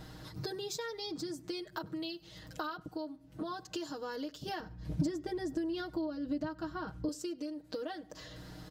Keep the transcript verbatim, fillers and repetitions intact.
तो निशा ने जिस दिन अपने आप को मौत के हवाले किया, जिस दिन इस दुनिया को अलविदा कहा, उसी दिन तुरंत